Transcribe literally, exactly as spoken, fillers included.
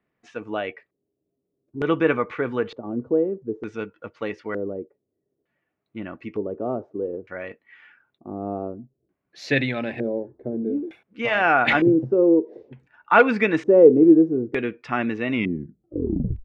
of like a little bit of a privileged enclave. This is a, a place where like, you know, people like us live, right? Uh, City on a hill, kind of. Yeah, I mean, so I was going to say, maybe this is as good a time as any